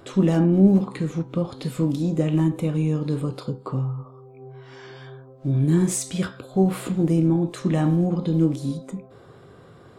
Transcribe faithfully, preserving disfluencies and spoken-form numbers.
tout l'amour que vous portent vos guides à l'intérieur de votre corps. On inspire profondément tout l'amour de nos guides